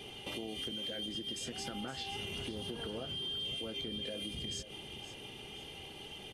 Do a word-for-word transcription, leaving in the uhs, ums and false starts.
pour que nous avons visité cinq cents marches qui ont pour toi, pour que nous avons visité